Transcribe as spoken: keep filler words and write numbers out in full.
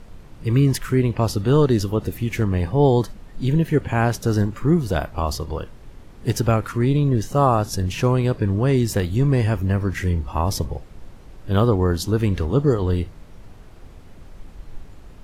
It means creating possibilities of what the future may hold, even if your past doesn't prove that possibly. It's about creating new thoughts and showing up in ways that you may have never dreamed possible. In other words, living deliberately